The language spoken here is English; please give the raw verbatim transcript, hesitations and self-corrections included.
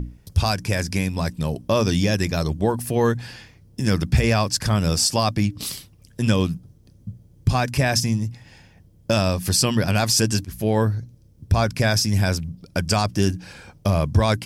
podcast game like no other. Yeah, they got to work for it. You know, the payout's kind of sloppy. You know, podcasting, uh, for some reason, and I've said this before, podcasting has adopted uh, broadcast.